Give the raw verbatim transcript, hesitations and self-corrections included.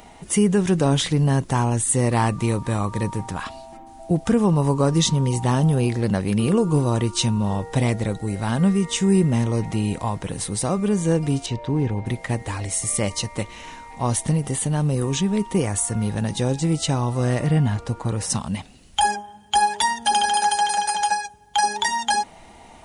I dobrodošli na talase Radio Beograd dva. U prvom ovogodišnjem izdanju Igle na vinilu govorit ćemo o Predragu Ivanoviću i melodiji Obraz uz obraza. Biće tu i rubrika Da li se sećate. Ostanite sa nama i uživajte. Ja sam Ivana Đorđević, a ovo je Renato Corosone.